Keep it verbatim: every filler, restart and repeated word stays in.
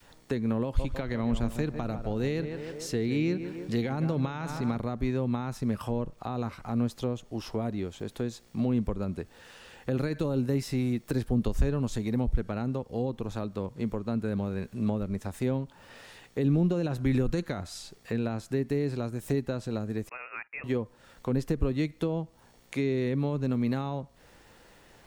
tecnológica que vamos a hacer para poder seguir llegando más y más rápido, más y mejor a, la, a nuestros usuarios. Esto es muy importante. El reto del DAISY tres punto cero, nos seguiremos preparando, otro salto importante de modernización. El mundo de las bibliotecas, en las D Ts, en las D Zs, en las direcciones. Yo, con este proyecto que hemos denominado